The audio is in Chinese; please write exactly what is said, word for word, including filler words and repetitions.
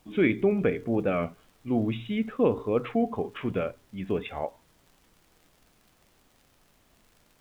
最东北部的鲁西特河出口处的一座桥。